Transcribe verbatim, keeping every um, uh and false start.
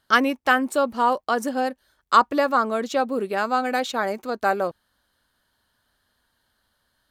आनी तांचो भाव अजहर आपल्या वांगडच्या भुरग्यां वांगडा शाळेंत वतालो.